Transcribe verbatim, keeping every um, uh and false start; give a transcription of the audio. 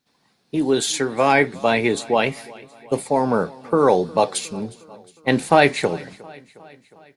He was survived by his wife, the former Pearl Buxton, and five children.